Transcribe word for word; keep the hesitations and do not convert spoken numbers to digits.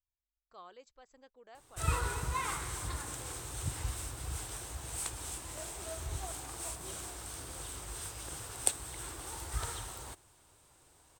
college பசங்க கூட